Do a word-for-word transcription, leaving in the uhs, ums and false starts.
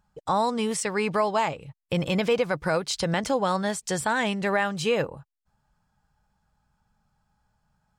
All new Cerebral Way, an innovative approach to mental wellness designed around you.